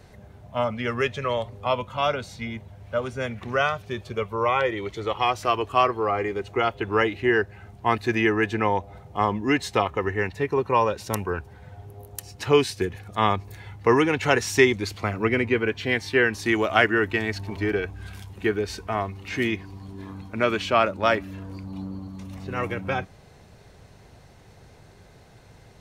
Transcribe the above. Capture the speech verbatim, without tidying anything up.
um, the original avocado seed that was then grafted to the variety, which is a Hass avocado variety that's grafted right here onto the original um, rootstock over here. And take a look at all that sunburn. It's toasted. Um, but we're gonna try to save this plant. We're gonna give it a chance here and see what Ivory Organics can do to give this um, tree another shot at life. So now we're gonna back